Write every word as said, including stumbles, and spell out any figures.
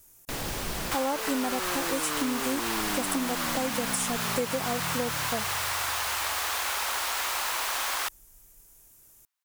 Алар имаратка эч кимди жакындатпай жатышат, — деди ал Клодко.